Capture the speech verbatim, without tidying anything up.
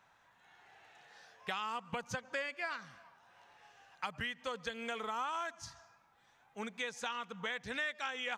क्या आप बच सकते हैं क्या? अभी तो जंगल राज उनके साथ बैठने का ये